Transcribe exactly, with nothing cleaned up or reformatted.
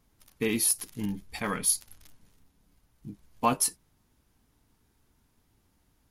based in Paris, but